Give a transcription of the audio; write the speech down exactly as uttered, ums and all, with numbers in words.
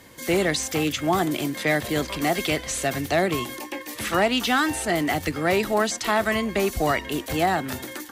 Theater Stage one in Fairfield, Connecticut, seven thirty. Freddie Johnson at the Gray Horse Tavern in Bayport, eight p.m.